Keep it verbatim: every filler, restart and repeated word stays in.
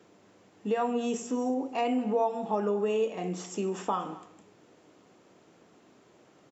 Leong Yee Soo, Anne Wong Holloway and Xiu Fang.